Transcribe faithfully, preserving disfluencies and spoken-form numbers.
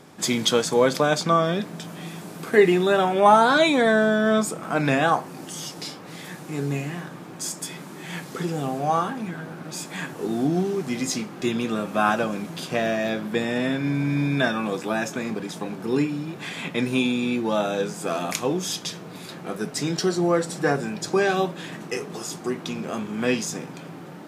Teen Choice Awards last night. Pretty Little Liars announced. Announced. Pretty Little Liars. Ooh, did you see Demi Lovato and Kevin? I don't know his last name, but he's from Glee. And he was a host of the Teen Choice Awards twenty twelve. It was freaking amazing.